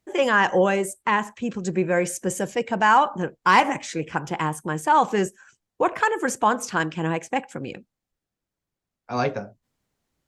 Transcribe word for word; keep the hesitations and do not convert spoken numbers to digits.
thing I always ask people to be very specific about, that I've actually come to ask myself, is what kind of response time can I expect from you? I like that.